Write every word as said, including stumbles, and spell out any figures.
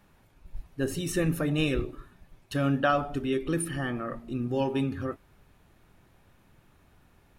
The season finale turned out to be a cliffhanger involving her.